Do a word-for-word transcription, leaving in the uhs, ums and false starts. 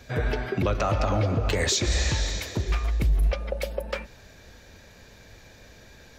बताता हूं कैसे।